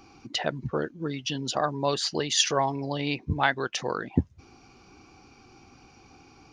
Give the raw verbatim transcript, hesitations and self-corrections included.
Temperate regions are mostly strongly migratory.